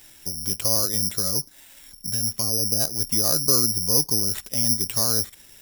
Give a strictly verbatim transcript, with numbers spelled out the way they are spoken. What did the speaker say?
guitar intro. Then followed that with Yardbirds vocalist and guitarist